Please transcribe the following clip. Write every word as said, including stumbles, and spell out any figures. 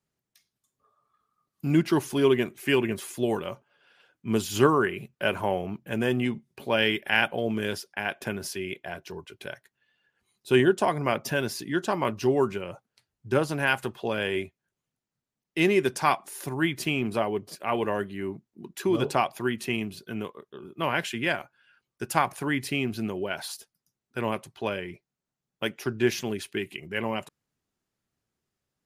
neutral field against, field against Florida, Missouri at home, and then you play at Ole Miss, at Tennessee, at Georgia Tech. So you're talking about Tennessee. You're talking about Georgia doesn't have to play any of the top three teams. I would I would argue two nope. of the top three teams in the no, actually, yeah, the top three teams in the West. They don't have to play, like traditionally speaking. They don't have to